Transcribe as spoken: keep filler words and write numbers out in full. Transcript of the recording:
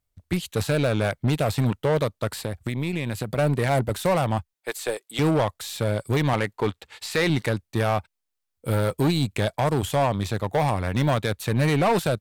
pihta sellele, mida sinult oodatakse või milline see brändi hääl peaks olema, et see jõuaks võimalikult selgelt ja õige arusaamisega kohale. Niimoodi, et see neli lauset